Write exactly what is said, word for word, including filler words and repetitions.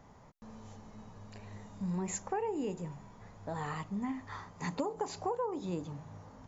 мы скоро едем ладно надолго скоро уедем